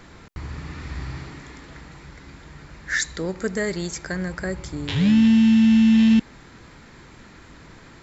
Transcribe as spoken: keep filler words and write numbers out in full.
что подарить ка на какие